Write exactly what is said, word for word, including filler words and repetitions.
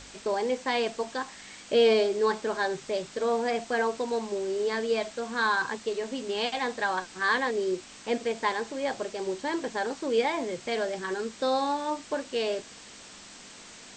todo en esa época. Eh, nuestros ancestros eh, fueron como muy abiertos a, a que ellos vinieran, trabajaran y empezaran su vida, porque muchos empezaron su vida desde cero, dejaron todo porque